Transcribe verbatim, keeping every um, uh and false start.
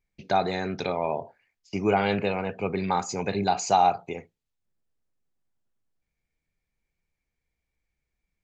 città dentro sicuramente non è proprio il massimo per rilassarti.